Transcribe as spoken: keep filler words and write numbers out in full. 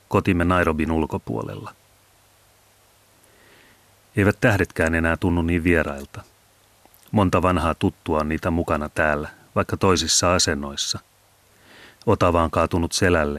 kotimme Nairobin ulkopuolella. Eivät tähdetkään enää tunnu niin vierailta. Monta vanhaa tuttua on niitä mukana täällä, vaikka toisissa asennoissa. Otava on kaatunut selälle